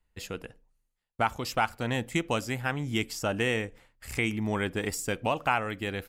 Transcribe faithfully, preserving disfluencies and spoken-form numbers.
شده و خوشبختانه توی بازی همین یک ساله خیلی مورد استقبال قرار گرفت